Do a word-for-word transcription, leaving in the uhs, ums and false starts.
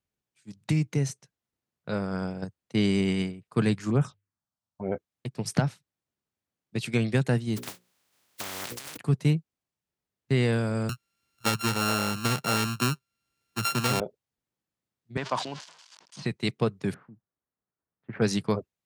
Tu détestes, heu, tes collègues joueurs Ouais. et ton staff, mais tu gagnes bien ta vie et tout. De l'autre côté, tu es, heu, on va dire en en N deux professionnel, Ouais. mais par contre, c'est tes potes de fou. Tu choisis quoi?